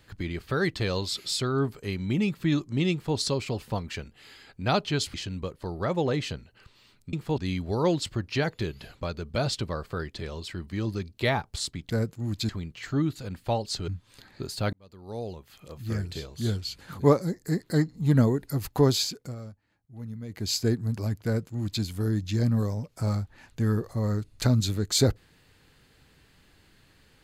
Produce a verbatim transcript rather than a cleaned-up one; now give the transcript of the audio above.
Wikipedia, fairy tales serve a meaningful, meaningful social function, not just fiction, but for revelation. The worlds projected by the best of our fairy tales reveal the gaps between truth and falsehood. Let's talk about the role of, of fairy yes, tales. Yes. Well, I, I, you know, of course, uh, when you make a statement like that, which is very general, uh, there are tons of exceptions.